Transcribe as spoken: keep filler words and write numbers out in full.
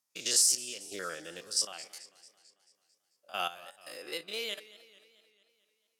you just see and hear him, and it was like, uh, it made it